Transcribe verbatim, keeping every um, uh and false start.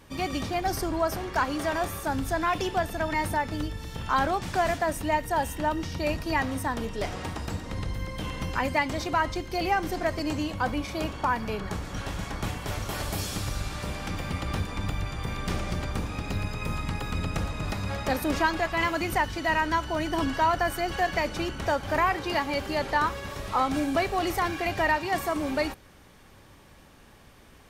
दिशेने सुरू असून काही जण सनसनाटी पसरवण्यासाठी आरोप करत असल्याचं असलम शेख यांनी सांगितलंय आणि त्यांच्याशी बातचीत केली आमचे प्रतिनिधी अभिषेक पांडेनं। तर सुशांत प्रकरणामधील साक्षीदारांना कोणी धमकावत असेल तर त्याची तक्रार जी आहे ती आता मुंबई पोलिसांकडे करावी असं मुंबई